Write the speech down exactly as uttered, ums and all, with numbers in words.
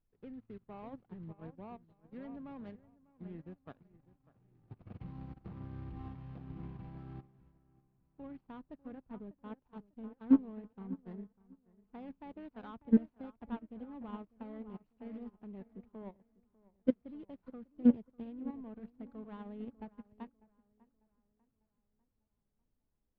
In Sioux Falls, I'm Lori Walsh. You're in the moment. News is first. For South Dakota Public Health Captain, I'm Laura Johnson. Firefighters are optimistic about getting a wildfire near Sturgis under control. The city is hosting its annual motorcycle rally that's expected